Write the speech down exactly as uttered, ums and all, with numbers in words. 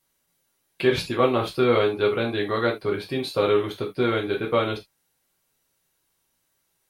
Kersti Vannas tööandja brändinguagentuurist Instar julgustab tööandjaid ebaõnnestunud